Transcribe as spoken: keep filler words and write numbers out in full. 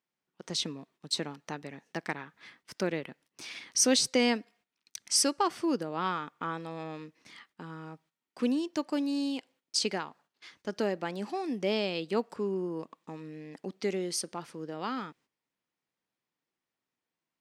私ももちろん食べる。だから太れる。そしてスーパーフードはあのあ国と国違う。例えば日本でよく、うん、売ってるスーパーフードは